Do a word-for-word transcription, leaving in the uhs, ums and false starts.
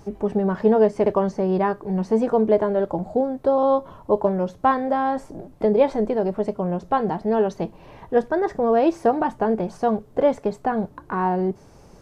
pues me imagino que se conseguirá, no sé si completando el conjunto o con los pandas. Tendría sentido que fuese con los pandas, no lo sé. Los pandas, como veis, son bastantes, son tres que están al